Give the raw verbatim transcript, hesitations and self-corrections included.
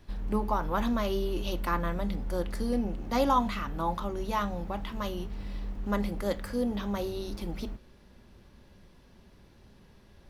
ดูก่อนว่าทำไมเหตุการณ์นั้นมันถึงเกิดขึ้นได้ลองถามน้องเขาหรือยังว่าทำไมมันถึงเกิดขึ้นทำไมถึงผิด